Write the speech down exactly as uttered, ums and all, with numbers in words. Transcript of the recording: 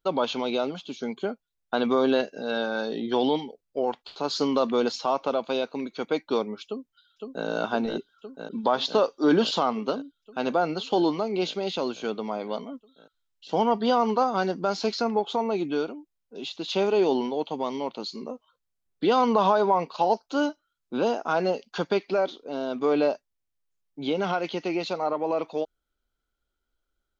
da başıma gelmişti çünkü. Hani böyle e, yolun ortasında böyle sağ tarafa yakın bir köpek görmüştüm. E, hani e, başta ölü sandım. Hani ben de solundan geçmeye çalışıyordum hayvanı. Sonra bir anda hani ben seksen doksanla gidiyorum. İşte çevre yolunda, otobanın ortasında. Bir anda hayvan kalktı ve hani köpekler e, böyle yeni harekete geçen arabaları